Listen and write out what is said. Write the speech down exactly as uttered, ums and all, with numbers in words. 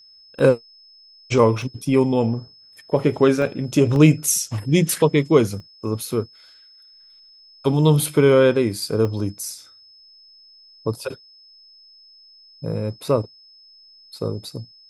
uh, jogos, metia o nome, qualquer coisa, e metia Blitz, Blitz qualquer coisa, estás a perceber? Como o nome superior era isso, era Blitz. Pode ser? É pesado, pesado, é pesado.